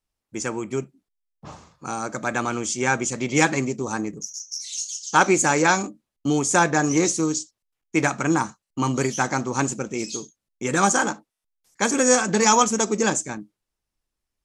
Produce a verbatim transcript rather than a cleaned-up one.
bisa wujud uh, kepada manusia, bisa dilihat inti Tuhan itu. Tapi sayang, Musa dan Yesus tidak pernah memberitakan Tuhan seperti itu. Ya ada masalah. Kan sudah dari awal sudah aku jelaskan.